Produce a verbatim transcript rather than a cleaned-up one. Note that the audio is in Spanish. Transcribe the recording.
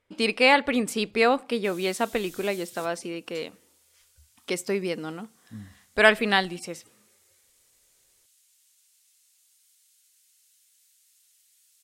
Decir que al principio que yo vi esa película yo estaba así de que, ¿qué estoy viendo, no? Mm. Pero al final dices...